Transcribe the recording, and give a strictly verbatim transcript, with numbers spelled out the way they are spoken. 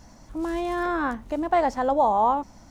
ทำไมอ่ะแกไม่ไปกับฉันแล้วหรอ